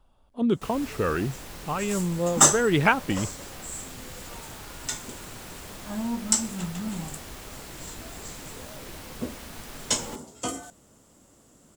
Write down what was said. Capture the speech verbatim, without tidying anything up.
On the contrary, I am uh, very happy.